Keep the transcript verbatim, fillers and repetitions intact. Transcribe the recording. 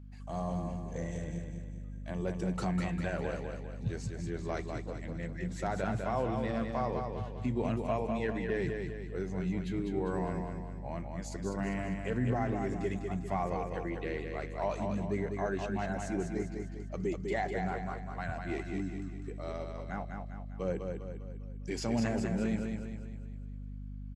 um, and and let them come in that way. Just just like and then decide to unfollow and then unfollow. People unfollow me every day, whether it's on YouTube or on on Instagram. Everybody is getting unfollowed every day. Like all even the bigger artists, you might not see a big a big gap, and not might, might not be a huge uh, amount. But if someone has a million